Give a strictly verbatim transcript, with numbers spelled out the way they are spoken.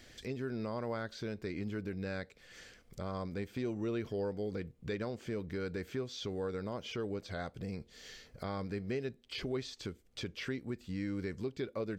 Injured in an auto accident, they injured their neck. Um, they feel really horrible. They they don't feel good. They feel sore. They're not sure what's happening. Um, they've made a choice to to treat with you. They've looked at other